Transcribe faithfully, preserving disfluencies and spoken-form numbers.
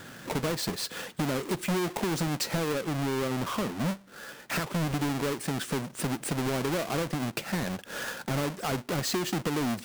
basis. You know, if you're causing terror in your own home, how can you be doing great things for, for, the, for the wider world? I don't think you can. And I, I, I seriously believe